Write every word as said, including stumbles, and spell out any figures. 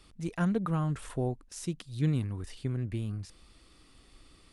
The underground folk seek union with human beings.